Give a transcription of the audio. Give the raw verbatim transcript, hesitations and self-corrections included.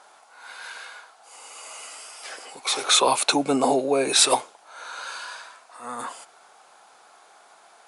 Looks like soft tubing the whole way, so uh,